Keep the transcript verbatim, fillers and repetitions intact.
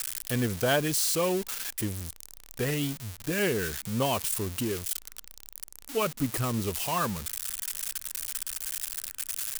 And if that is so, if they dare not forgive, what becomes of Harmon?